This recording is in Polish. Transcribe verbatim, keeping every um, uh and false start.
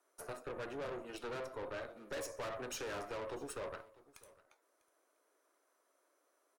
wprowadziła również dodatkowe, bezpłatne przejazdy autobusowe.